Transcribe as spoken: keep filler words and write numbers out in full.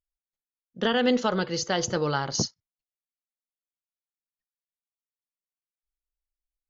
Rarament forma cristalls tabulars.